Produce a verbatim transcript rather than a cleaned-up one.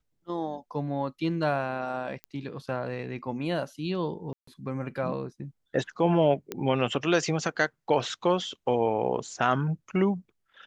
No, como tienda estilo, o sea, de, de comida así o, o supermercado, así. Es como, bueno, nosotros le decimos acá Costcos o Sam Club.